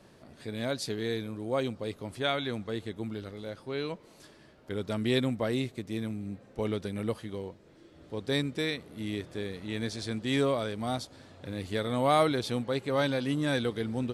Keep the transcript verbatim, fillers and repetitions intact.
En general se ve en Uruguay un país confiable, un país que cumple las reglas de juego, pero también un país que tiene un polo tecnológico potente y, este, y en ese sentido, además, energía renovable, o sea, un país que va en la línea de lo que el mundo